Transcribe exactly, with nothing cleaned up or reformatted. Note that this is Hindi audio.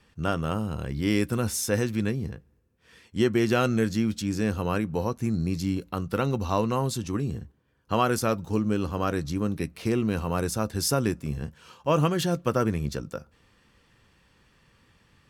ना ना, ये इतना सहज भी नहीं है। ये बेजान निर्जीव चीजें हमारी बहुत ही निजी अंतरंग भावनाओं से जुड़ी हैं, हमारे साथ घुल मिल हमारे जीवन के खेल में हमारे साथ हिस्सा लेती हैं और हमें शायद पता भी नहीं चलता।